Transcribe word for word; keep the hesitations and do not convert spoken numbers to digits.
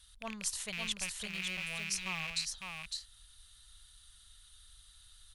One must finish by filling in one's heart.